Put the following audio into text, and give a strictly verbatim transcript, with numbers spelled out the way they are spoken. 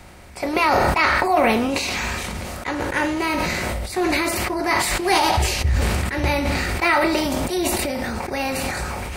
to melt that orange, um, and then someone has to pull that switch, and then that will leave these two with